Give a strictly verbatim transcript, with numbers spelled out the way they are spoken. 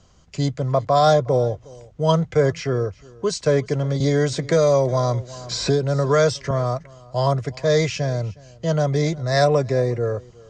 keeping my Bible. One picture was taken of me years ago. I'm sitting in a restaurant on vacation, and I'm eating alligator.